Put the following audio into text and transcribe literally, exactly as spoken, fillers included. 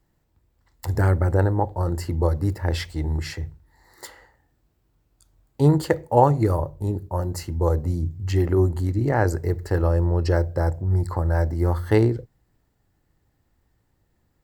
در بدن ما آنتیبادی تشکیل میشه. اینکه آیا این آنتیبادی جلوگیری از ابتلای مجدد میکند یا خیر